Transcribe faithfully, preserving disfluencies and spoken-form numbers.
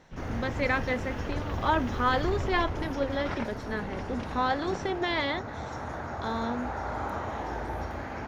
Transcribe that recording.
बसेरा कर सकती हूँ। और भालू से आपने बोला कि बचना है, तो भालू से मैं अ